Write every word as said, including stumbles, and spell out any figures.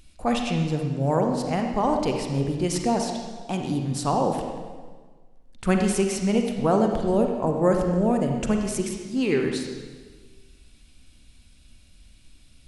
Questions of morals and politics may be discussed and even solved. twenty-six minutes well employed are worth more than twenty-six years.